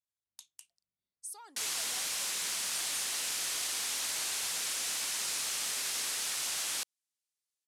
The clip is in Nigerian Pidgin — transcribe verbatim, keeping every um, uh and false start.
sun dey